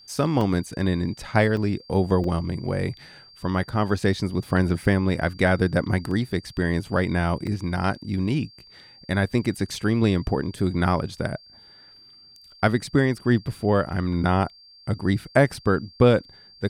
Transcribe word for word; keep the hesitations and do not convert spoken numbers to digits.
some moments in an entirely overwhelming way. From my conversations with friends and family, I've gathered that my grief experience right now is not unique, and I think it's extremely important to acknowledge that. I've experienced grief before. I'm not a grief expert, but the